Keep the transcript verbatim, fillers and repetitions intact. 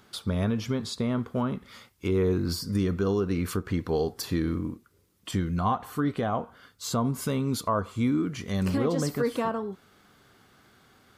management standpoint is the ability for people to to not freak out. Some things are huge and Can will I just make freak us out a